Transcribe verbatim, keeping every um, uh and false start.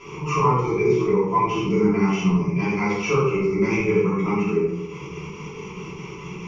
Tribes of Israel functions internationally and has churches in many different countries.